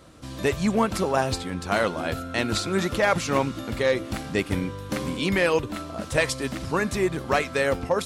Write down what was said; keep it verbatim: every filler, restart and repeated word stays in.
that you want to last your entire life, and as soon as you capture them, okay, they can be emailed, uh, texted, printed right there,